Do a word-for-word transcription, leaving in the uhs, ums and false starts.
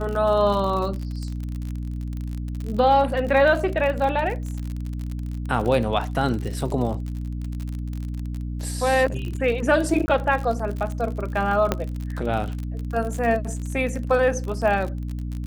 unos dos, entre dos y tres dólares. Ah, bueno, bastante. Son como... Pues sí, sí son cinco tacos al pastor por cada orden. Claro. Entonces, sí, sí puedes, o sea,